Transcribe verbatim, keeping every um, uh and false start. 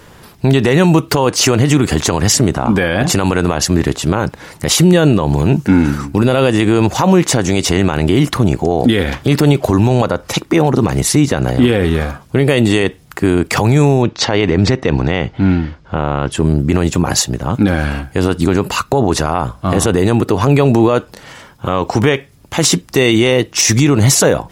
이제 내년부터 지원해주기로 결정을 했습니다. 네. 지난번에도 말씀드렸지만 십 년 넘은 음. 우리나라가 지금 화물차 중에 제일 많은 게 일 톤이고 예. 일 톤이 골목마다 택배용으로도 많이 쓰이잖아요. 예, 예. 그러니까 이제 그 경유차의 냄새 때문에 음. 아, 좀 민원이 좀 많습니다. 네. 그래서 이걸 좀 바꿔보자 해서 어. 내년부터 환경부가 구백팔십 대에 주기로는 했어요.